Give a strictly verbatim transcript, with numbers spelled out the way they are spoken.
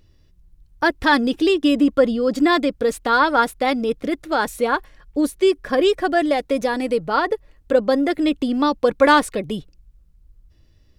हत्था निकली गेदी परियोजना दे प्रस्ताव आस्तै नेतृत्व आसेआ उसदी खरी खबर लैते जाने दे बाद प्रबंधक ने टीमा उप्पर भड़ास कड्ढी।